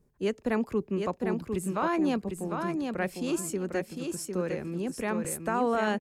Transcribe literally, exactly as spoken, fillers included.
И это прям круто. И по поводу призвания, по поводу профессии, вот эта вот история. Мне прям стало